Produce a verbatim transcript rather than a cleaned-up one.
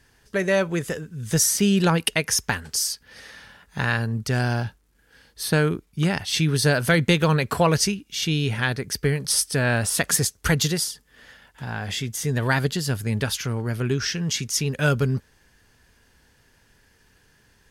Play there with The Sea-Like Expanse. And uh, so, yeah, she was uh, very big on equality. She had experienced uh, sexist prejudice. Uh, she'd seen the ravages of the Industrial Revolution. She'd seen urban